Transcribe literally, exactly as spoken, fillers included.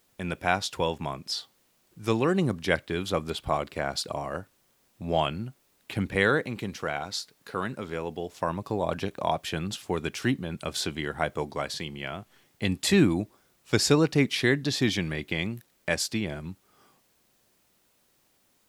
in the past twelve months. The learning objectives of this podcast are: one. Compare and contrast current available pharmacologic options for the treatment of severe hypoglycemia, and two. Facilitate shared decision-making, S D M,